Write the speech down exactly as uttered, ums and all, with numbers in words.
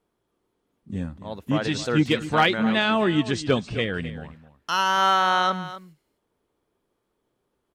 Yeah. All the Friday you just the you get frightened now, or you just don't care anymore? Um,